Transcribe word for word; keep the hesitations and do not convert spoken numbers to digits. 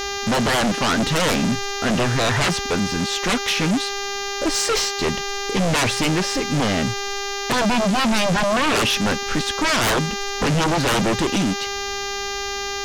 Madame Fontaine, under her husband's instructions, assisted in nursing the sick man, and in giving the nourishment prescribed when he was able to eat.